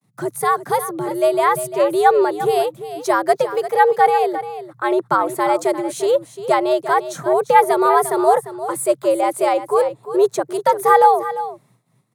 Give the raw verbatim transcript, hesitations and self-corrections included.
खचाखच भरलेल्या स्टेडियममध्ये जागतिक विक्रम करेल आणि पावसाळ्याच्या दिवशी त्याने एका छोट्या जमावासमोर असे केल्याचे ऐकून मी चकितच झालो.